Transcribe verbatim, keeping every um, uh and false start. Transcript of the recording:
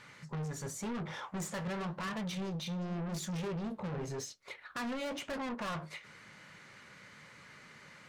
coisas assim, o Instagram não para de, de me sugerir coisas. Aí eu ia te perguntar,